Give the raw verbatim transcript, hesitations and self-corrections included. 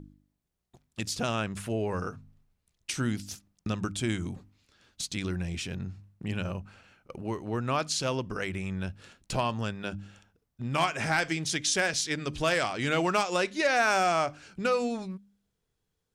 It's time for truth number two, Steeler Nation. You know, we're, we're not celebrating Tomlin not having success in the playoff. You know, we're not like, yeah, no